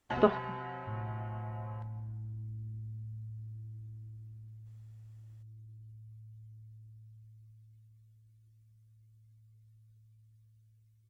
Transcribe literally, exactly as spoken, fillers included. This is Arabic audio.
تحفة.